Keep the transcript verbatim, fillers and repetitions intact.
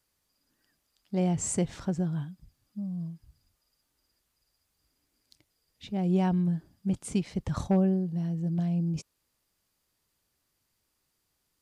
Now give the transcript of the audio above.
להיאסף חזרה. שהים מציף את החול ואז המים נסתכל.